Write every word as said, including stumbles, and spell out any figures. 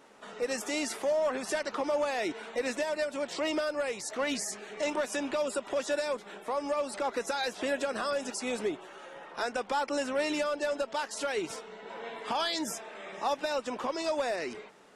It is these four who start to come away. It is now down to a three-man race. Grease Ingerson goes to push it out from Rosecock. It's, it's Peter John Hines, excuse me. And the battle is really on down the back straight. Hines of Belgium coming away.